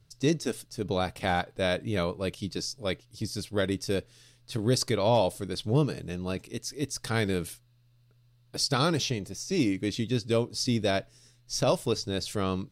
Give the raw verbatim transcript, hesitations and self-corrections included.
did to to Black Cat that, you know, like he just like he's just ready to to risk it all for this woman. And like it's it's kind of astonishing to see, because you just don't see that selflessness from